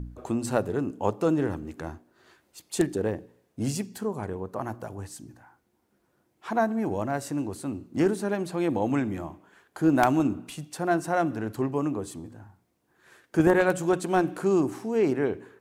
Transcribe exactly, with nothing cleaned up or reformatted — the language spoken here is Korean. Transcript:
군사들은 어떤 일을 합니까? 십칠 절에 이집트로 가려고 떠났다고 했습니다. 하나님이 원하시는 곳은 예루살렘 성에 머물며 그 남은 비천한 사람들을 돌보는 것입니다. 그대레가 죽었지만 그 후의 일을